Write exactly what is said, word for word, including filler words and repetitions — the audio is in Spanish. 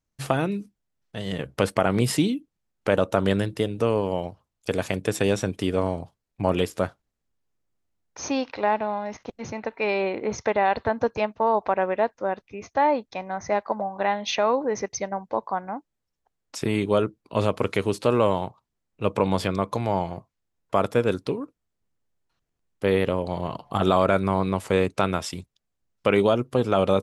fan, eh, pues para mí sí, pero también entiendo que la gente se haya sentido molesta. Sí, claro, es que siento que esperar tanto tiempo para ver a tu artista y que no sea como un gran show decepciona un poco, ¿no? Sí, igual, o sea, porque justo lo, lo promocionó como parte del tour, pero a la hora no, no fue tan así. Pero igual, pues la verdad